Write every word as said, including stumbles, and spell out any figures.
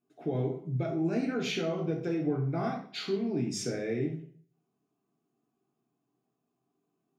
quote, but later showed that they were not truly saved